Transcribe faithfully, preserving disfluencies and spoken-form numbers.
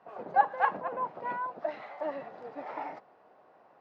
Just over lockdown.